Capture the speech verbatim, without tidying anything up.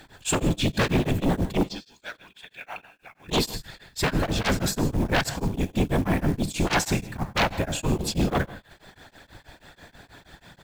Solicitările vin atinse Guvernul Federal Laborist se angajează să urmărească obiective mai ambițioase ca parte a soluțiilor